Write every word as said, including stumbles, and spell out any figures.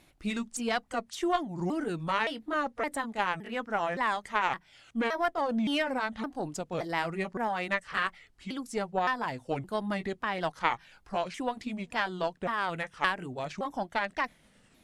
พี่ลูกเจี๊ยบกับช่วงรู้หรือไม่มาประจำการเรียบร้อยแล้วค่ะแม้ว่าตอนนี้ร้านทำผมจะเปิดแล้วเรียบร้อยนะคะพี่ลูกเจี๊ยบว่าหลายคนก็ไม่ได้ไปหรอกค่ะเพราะช่วงที่มีการล็อกดาวน์นะคะหรือว่าช่วงของการกัก